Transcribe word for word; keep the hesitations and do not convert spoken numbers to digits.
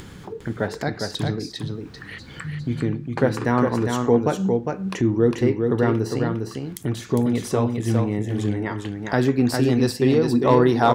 and press X, press to, X delete. to delete. You can you press down press on the down scroll, on button, scroll button to rotate, rotate around the scene, around the scene, and scrolling and itself, zooming in and zooming out. Zooming out. As you can see As you in this video, we already have